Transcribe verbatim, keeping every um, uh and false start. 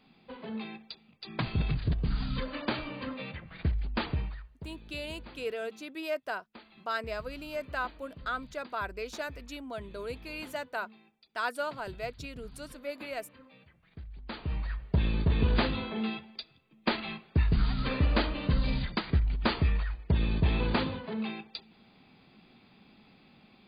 तीं केळीं केरळचीं बी येता, बांद्यावयलीं येता पूण आमच्या बार्देशांत जी मंडोळी केळी जाता ताजो हलव्याची रूचूच वेगळी आस